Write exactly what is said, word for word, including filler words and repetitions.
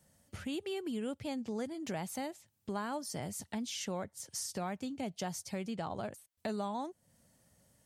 Premium European linen dresses, blouses, and shorts starting at just thirty dollars. Along